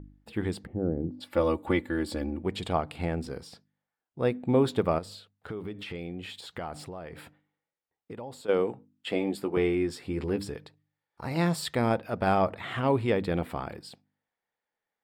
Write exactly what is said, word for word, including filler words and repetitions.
through his parents, fellow Quakers in Wichita, Kansas. Like most of us, COVID changed Scott's life. It also changed the ways he lives it. I asked Scott about how he identifies.